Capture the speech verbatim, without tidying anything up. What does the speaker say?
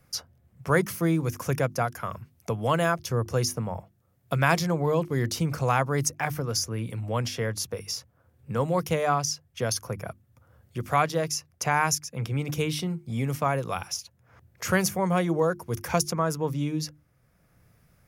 Break free with ClickUp dot com, the one app to replace them all. Imagine a world where your team collaborates effortlessly in one shared space. No more chaos, just ClickUp. Your projects, tasks, and communication unified at last. Transform how you work with customizable views,